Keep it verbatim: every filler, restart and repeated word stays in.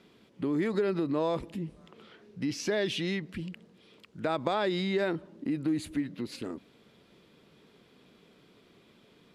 do Rio Grande do Norte, de Sergipe, da Bahia e do Espírito Santo.